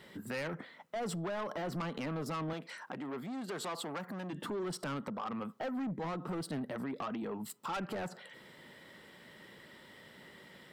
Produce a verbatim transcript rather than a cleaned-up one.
there, as well as my Amazon link. I do reviews. There's also a recommended tool list down at the bottom of every blog post and every audio podcast.